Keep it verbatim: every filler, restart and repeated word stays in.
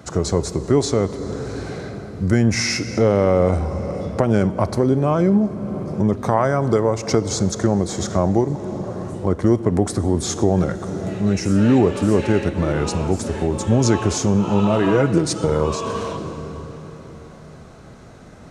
Kā sauc to pilsētu, viņš uh, paņēma atvaļinājumu un ar kājām devās četrsimt kilometrus uz Hamburgu, lai kļūtu par Bukstehūdas skolnieku. Un viņš ir ļoti, ļoti ietekmējies no Bukstehūdas muzikas un, un arī ērģeļspēles.